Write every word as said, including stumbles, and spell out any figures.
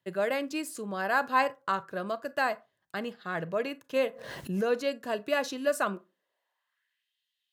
खेळगड्यांची सुमराभायर आक्रमकताय आनी हाडबडीत खेळ लजेक घालपी आशिल्लो सामको.